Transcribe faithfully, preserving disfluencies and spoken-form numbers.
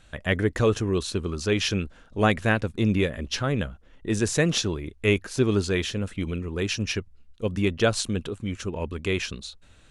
Agricultural civilization, like that of India and China, is essentially a civilization of human relationship, of the adjustment of mutual obligations.